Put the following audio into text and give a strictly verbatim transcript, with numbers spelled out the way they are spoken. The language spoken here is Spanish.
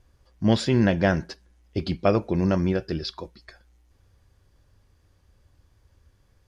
Mosin Nagant, equipado con una mira telescópica.